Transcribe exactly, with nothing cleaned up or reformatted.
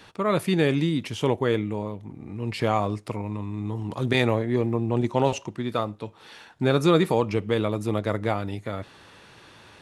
Però alla fine lì c'è solo quello, non c'è altro, non- non- almeno io non, non li conosco più di tanto. Nella zona di Foggia è bella la zona garganica.